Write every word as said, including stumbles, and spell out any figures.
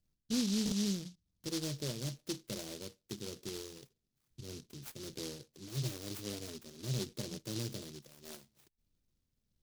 うんうんうん。それがこう上がってったら上がってくだけ、なんていうんですかね、こう、まだ上がりそうだなみたいな、まだ行ったらもったいないかなみたいな、